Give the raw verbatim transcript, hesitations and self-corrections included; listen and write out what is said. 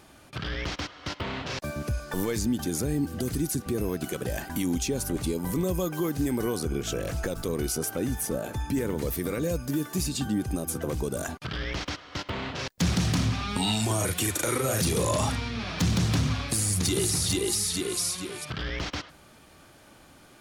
Возьмите займ до тридцать первого декабря и участвуйте в новогоднем розыгрыше, который состоится первого февраля две тысячи девятнадцатого года. Маркет Радио. Здесь, здесь, здесь, здесь.